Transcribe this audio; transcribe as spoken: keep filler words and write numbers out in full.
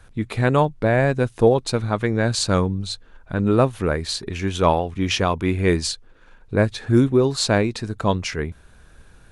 You cannot bear the thoughts of having their Solmes, and Lovelace is resolved you shall be his, let who will say to the contrary.